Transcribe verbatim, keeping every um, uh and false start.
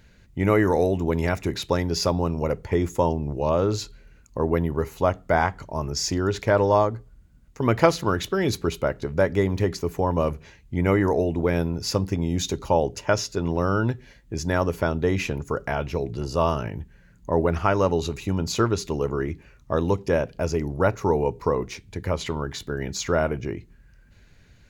You know you're old when you have to explain to someone what a payphone was, or when you reflect back on the Sears catalog. From a customer experience perspective, that game takes the form of, you know you're old when something you used to call test and learn is now the foundation for agile design, or when high levels of human service delivery are looked at as a retro approach to customer experience strategy.